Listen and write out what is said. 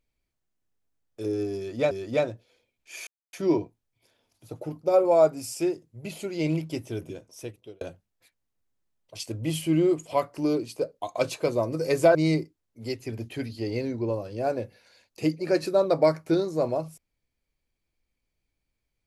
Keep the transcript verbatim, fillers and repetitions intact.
Eee, ya yani şu, mesela Kurtlar Vadisi bir sürü yenilik getirdi sektöre. İşte bir sürü farklı işte a- açı kazandırdı. Ezel niye getirdi Türkiye yeni uygulanan. Yani teknik açıdan da baktığın zaman